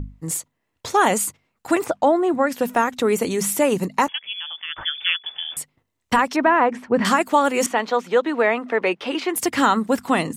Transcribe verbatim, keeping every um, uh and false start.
Plus, Quince only works with factories that use safe and ethical. Pack your bags with high-quality essentials you'll be wearing for vacations to come with Quince.